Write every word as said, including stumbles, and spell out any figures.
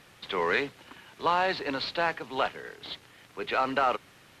story lies in a stack of letters, which undoubtedly